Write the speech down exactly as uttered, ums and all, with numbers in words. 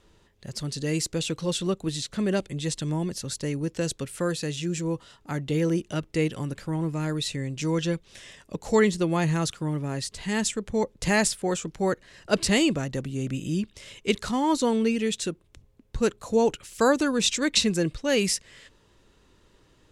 That's on today's special closer look, which is coming up in just a moment, so stay with us. But first, as usual, our daily update on the coronavirus here in Georgia. According to the White House Coronavirus Task Report, Task Force report obtained by W A B E, it calls on leaders to put, quote, further restrictions in place